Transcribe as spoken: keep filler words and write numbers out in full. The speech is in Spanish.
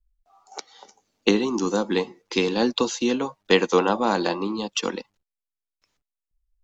Era indudable que el Alto Cielo perdonaba a la Niña Chole.